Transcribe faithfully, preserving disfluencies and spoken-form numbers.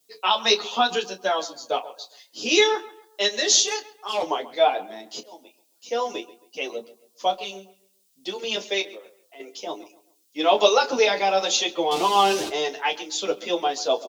I'll make hundreds of thousands of dollars. Here, and this shit, oh my God, man, kill me. Kill me, Caleb. Fucking do me a favor and kill me. You know, but luckily I got other shit going on, and I can sort of peel myself